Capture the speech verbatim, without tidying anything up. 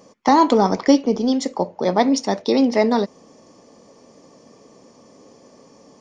Täna tulevad kõik need inimesed kokku ja valmistavad Kevin Rennole